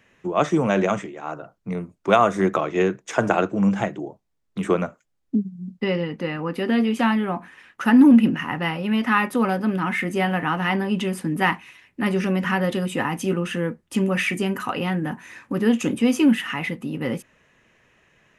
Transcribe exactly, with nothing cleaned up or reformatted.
主要是用来量血压的，你不要是搞一些掺杂的功能太多，你说呢？嗯，对对对，我觉得就像这种传统品牌呗，因为它做了这么长时间了，然后它还能一直存在，那就说明它的这个血压记录是经过时间考验的。我觉得准确性是还是第一位的。